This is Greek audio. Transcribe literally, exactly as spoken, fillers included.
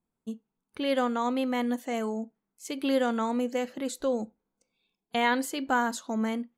κληρονόμοι μεν Θεού, συγκληρονόμοι δε Χριστού. Εάν συμπάσχομεν,